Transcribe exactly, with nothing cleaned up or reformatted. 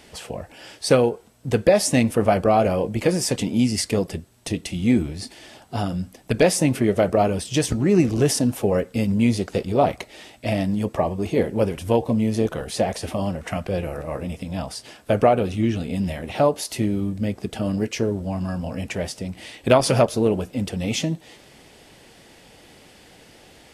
for. So the best thing for vibrato, because it's such an easy skill to, to, to use, um, the best thing for your vibrato is to just really listen for it in music that you like. And you'll probably hear it, whether it's vocal music or saxophone or trumpet or, or anything else. Vibrato is usually in there. It helps to make the tone richer, warmer, more interesting. It also helps a little with intonation.